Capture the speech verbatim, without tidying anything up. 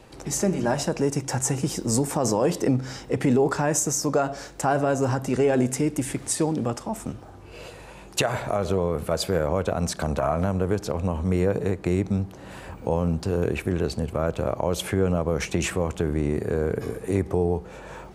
Ist denn die Leichtathletik tatsächlich so verseucht? Im Epilog heißt es sogar, teilweise hat die Realität die Fiktion übertroffen. Tja, also was wir heute an Skandalen haben, da wird es auch noch mehr äh, geben. Und äh, ich will das nicht weiter ausführen, aber Stichworte wie äh, EPO